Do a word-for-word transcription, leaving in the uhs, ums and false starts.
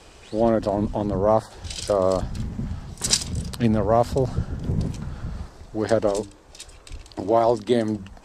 want it on, on the rough, uh, in the ruffle. We had a wild game